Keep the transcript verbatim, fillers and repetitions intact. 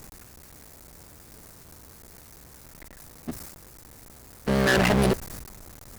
أنا بحب